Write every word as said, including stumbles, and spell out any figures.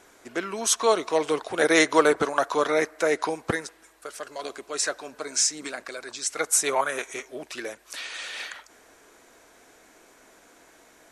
di Bellusco, ricordo alcune regole per una corretta e comprensibile, per far in modo che poi sia comprensibile anche la registrazione e utile.